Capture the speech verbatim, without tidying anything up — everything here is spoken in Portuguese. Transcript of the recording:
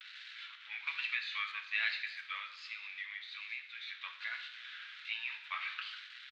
Um grupo de pessoas asiáticas idosas se reuniu em instrumentos de tocar em um parque.